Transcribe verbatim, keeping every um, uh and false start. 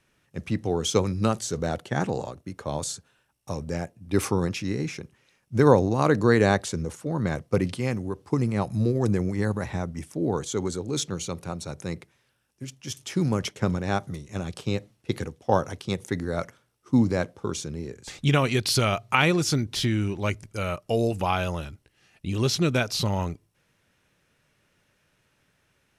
And people are so nuts about catalog because of that differentiation. There are a lot of great acts in the format, but again, we're putting out more than we ever have before. So as a listener, sometimes I think there's just too much coming at me and I can't pick it apart. I can't figure out who that person is. You know, it's uh, I listen to like uh, Old Violin. You listen to that song,